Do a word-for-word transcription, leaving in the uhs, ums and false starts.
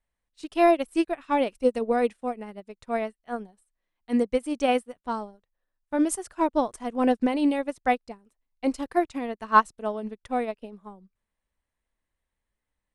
She carried a secret heartache through the worried fortnight of Victoria's illness and the busy days that followed, for Missus Carr-Boldt had one of many nervous breakdowns and took her turn at the hospital when Victoria came home.